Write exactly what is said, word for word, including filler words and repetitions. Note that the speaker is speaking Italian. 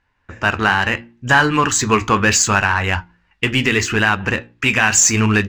A parlare, Dalmor si voltò verso Araya e vide le sue labbra piegarsi in un